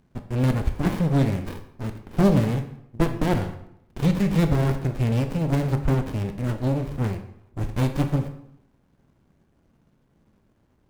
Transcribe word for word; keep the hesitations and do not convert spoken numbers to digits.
The electric grain is homemade but better. G C G bars contain eighteen grams of protein and are gluten-free with eight different